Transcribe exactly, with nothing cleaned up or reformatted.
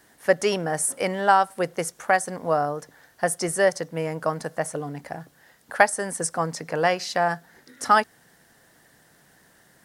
For Demas, in love with this present world, has deserted me and gone to Thessalonica. Crescens has gone to Galatia. Titus